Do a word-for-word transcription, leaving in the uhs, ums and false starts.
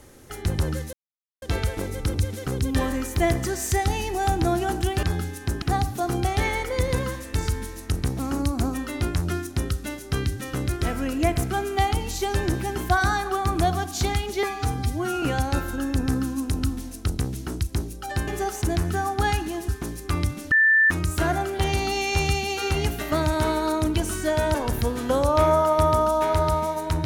What is that to say? Well, know your dream half a minute. Uh-huh. Every explanation you can find will never change it. We are through. Things have slipped away and suddenly you found yourself alone.